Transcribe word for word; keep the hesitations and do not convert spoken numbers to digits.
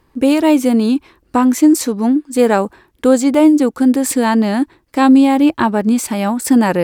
बे रायजोनि बांसिन सुबुं, जेराव द'जिदाइन जौखोन्दोसोआनो गामियारि आबादनि सायाव सोनारो।